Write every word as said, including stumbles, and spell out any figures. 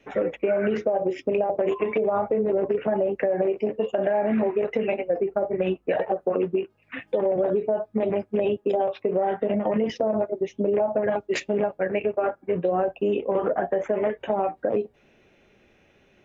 सोच के उन्नीस बार बिस्मिल्लाह पढ़ी, क्योंकि वहाँ पे मैं वजीफा नहीं कर रही थी। तो पंद्रह दिन हो गए थे मैंने वजीफा भी नहीं किया था कोई भी, तो वजीफा मैंने नहीं किया। उसके बाद जो है ना उन्नीस बार मैंने बिस्मिल्लाह पढ़ा। बिस्मिल्लाह पढ़ने के बाद मुझे दुआ की और तसव्वुर था आपका ही